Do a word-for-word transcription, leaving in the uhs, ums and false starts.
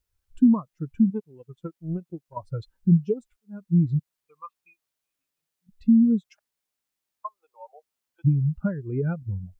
too much or too little of a certain mental process, then just for that reason there must be a continuous transfer from the normal to the entirely abnormal.